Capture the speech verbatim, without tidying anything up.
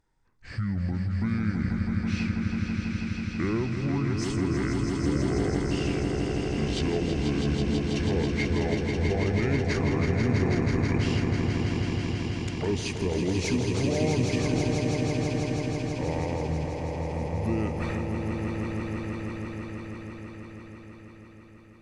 Human beings, everything for us is elevated with touch. Now, by nature, you know this. Us fellows are drawn to um, the